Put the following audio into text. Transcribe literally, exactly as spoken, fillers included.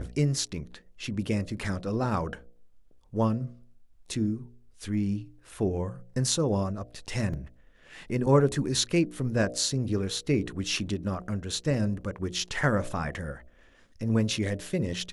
of instinct, she began to count aloud. One, two, three, four, and so on up to ten, in order to escape from that singular state which she did not understand but which terrified her. And when she had finished,